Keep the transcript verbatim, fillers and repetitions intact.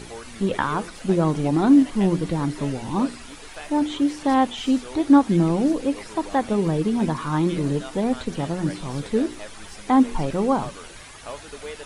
He asked the old woman who the dancer was, but she said she did not know, except that the lady and the hind lived there together in solitude and paid her well.